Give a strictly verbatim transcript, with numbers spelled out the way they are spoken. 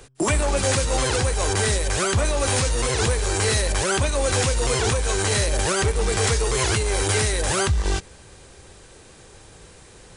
Wiggle, wiggle, wiggle, wiggle, wiggle, yeah. Wiggle, wiggle, wiggle, wiggle, wiggle, yeah. Wiggle, wiggle, wiggle, wiggle, wiggle, yeah. Wiggle, wiggle, wiggle, wiggle, yeah, yeah.